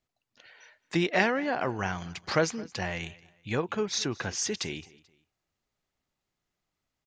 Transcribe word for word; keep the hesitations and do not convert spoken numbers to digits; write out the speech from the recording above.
The area around present-day Yokosuka City